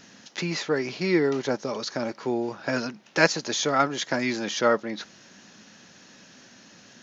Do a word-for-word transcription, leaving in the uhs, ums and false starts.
piece right here, which I thought was kind of cool. Has a, that's just a sharp. I'm just kind of using a sharpening tool.